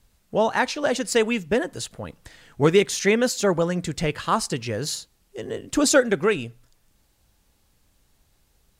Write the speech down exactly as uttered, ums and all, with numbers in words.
Well, actually, I should say we've been at this point where the extremists are willing to take hostages in, to a certain degree